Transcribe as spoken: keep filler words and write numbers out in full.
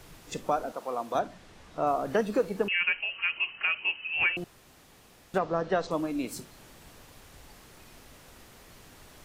cepat ataupun lambat. Uh, dan juga kita sudah belajar selama ini.